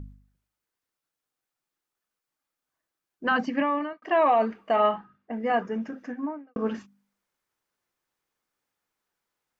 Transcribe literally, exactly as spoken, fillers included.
No, ci provo un'altra volta e viaggio in tutto il mondo. Pur